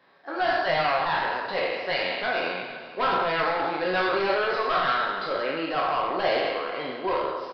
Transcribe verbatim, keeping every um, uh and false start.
Unless they all happen to take the same train, one pair won't even know the other is around until they meet up on a lake or in the woods.